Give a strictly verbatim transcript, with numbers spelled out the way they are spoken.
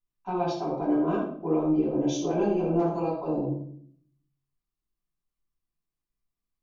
Abasta el Panamà, Colòmbia, Veneçuela i el nord de l'Equador.